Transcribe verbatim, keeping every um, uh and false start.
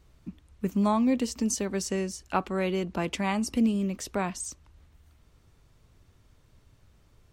with longer distance services operated by TransPennine Express.